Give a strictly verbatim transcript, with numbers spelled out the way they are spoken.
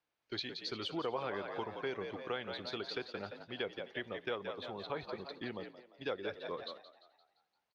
Tõsi, selle suure vahega, et korrumpeerunud Ukrainas on selleks ette nähtud miljardid grivnad teadmata suunas haihtunud, ilma et midagi tehtud oleks.